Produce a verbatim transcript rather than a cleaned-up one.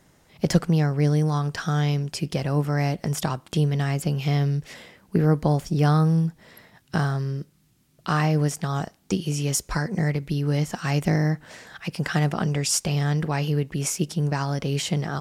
It took me a really long time to get over it and stop demonizing him. We were both young. Um, I was not the easiest partner to be with either. I can kind of understand why he would be seeking validation